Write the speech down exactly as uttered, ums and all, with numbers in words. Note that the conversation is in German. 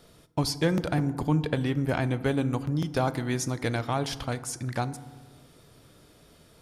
Aus irgendeinem Grund erleben wir eine Welle noch nie dagewesener Generalstreiks in ganz